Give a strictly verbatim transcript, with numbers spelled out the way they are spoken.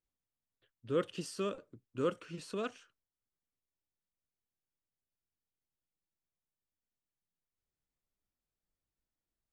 Dört kişisi, dört kişisi var.